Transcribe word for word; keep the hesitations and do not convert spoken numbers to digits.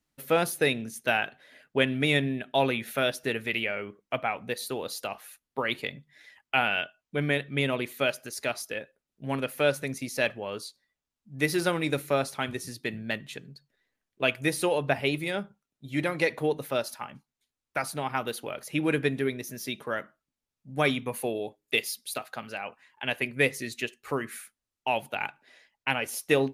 first things that when me and Ollie first did a video about this sort of stuff breaking, uh, when me, me and Ollie first discussed it, one of the first things he said was, this is only the first time this has been mentioned. Like, this sort of behavior, you don't get caught the first time. That's not how this works. He would have been doing this in secret way before this stuff comes out. And I think this is just proof of that. And I still